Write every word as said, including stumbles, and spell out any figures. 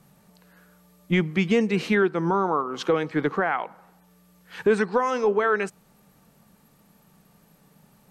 You begin to hear the murmurs going through the crowd. There's a growing awareness